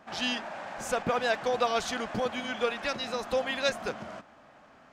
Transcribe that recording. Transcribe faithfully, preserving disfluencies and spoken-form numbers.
Ça permet à Caen d'arracher le point du nul dans les derniers instants, mais il reste